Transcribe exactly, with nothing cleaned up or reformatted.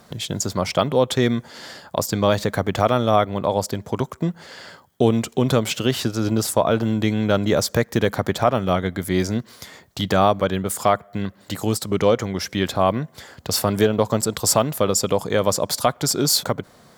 ich nenne es jetzt mal Standortthemen, aus dem Bereich der Kapitalanlagen und auch aus den Produkten. Und unterm Strich sind es vor allen Dingen dann die Aspekte der Kapitalanlage gewesen, die da bei den Befragten die größte Bedeutung gespielt haben. Das fanden wir dann doch ganz interessant, weil das ja doch eher was Abstraktes ist.